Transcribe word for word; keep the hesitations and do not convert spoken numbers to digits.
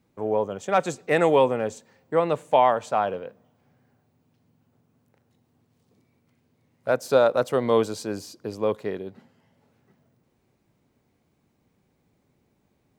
a wilderness. You're not just in a wilderness, you're on the far side of it. That's, uh, that's where Moses is, is located.